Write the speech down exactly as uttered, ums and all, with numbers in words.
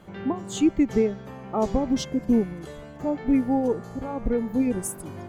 Молчит и Дэн, а бабушка думает, как бы его храбрым вырастить.